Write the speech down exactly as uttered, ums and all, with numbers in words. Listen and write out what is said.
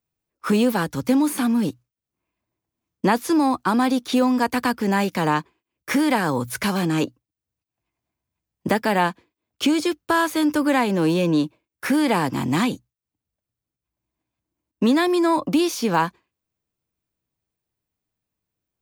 冬はとても寒い。夏もあまり気温が高くないからクーラーを使わない。だから きゅうじゅっパーセント ぐらいの家にクーラーがない。南の B 氏は